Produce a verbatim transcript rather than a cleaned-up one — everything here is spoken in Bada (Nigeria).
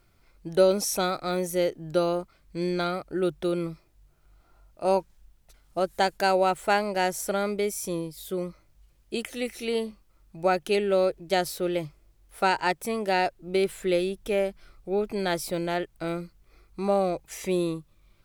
do, sa, anze, do, na, lotonu, otaka, wafanga, srambe, sin, su, iklikli, boakelo, diasolɛ, fa, atinga, be, flɛ, yikɛ, route nationale un, mɔ, fin